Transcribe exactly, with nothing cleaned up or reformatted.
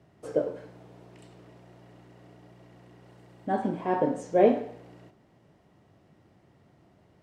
Scope. Nothing happens, right?